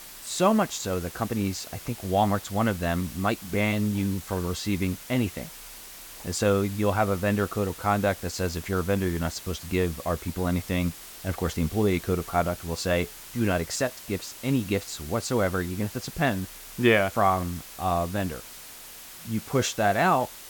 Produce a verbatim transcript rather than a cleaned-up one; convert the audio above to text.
So much so that companies, I think Walmart's one of them, might ban you from receiving anything. And so you'll have a vendor code of conduct that says if you're a vendor, you're not supposed to give our people anything. And of course, the employee code of conduct will say, do not accept gifts, any gifts whatsoever, even if it's a pen, yeah. from a vendor. You push that out,